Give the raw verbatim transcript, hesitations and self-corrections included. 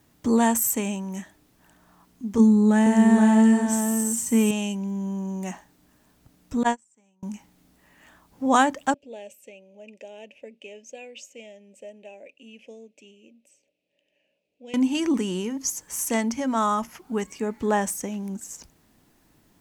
blessing, blessing, blessing. What a blessing when God forgives our sins and our evil deeds. When He leaves, send Him off with your blessings.